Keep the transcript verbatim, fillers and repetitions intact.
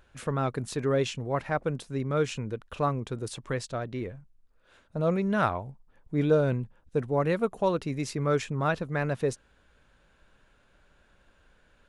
from our consideration what happened to the emotion that clung to the suppressed idea, and only now we learn that whatever quality this emotion might have manifested